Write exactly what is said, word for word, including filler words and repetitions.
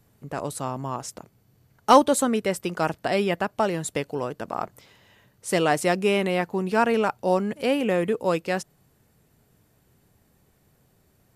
osaa maasta. Autosomitestin kartta ei jätä paljon spekuloitavaa. Sellaisia geenejä kuin Jarilla on, ei löydy oikeasti.